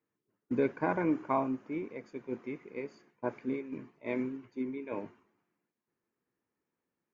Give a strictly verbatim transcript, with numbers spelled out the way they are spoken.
The current county executive is Kathleen M. Jimino.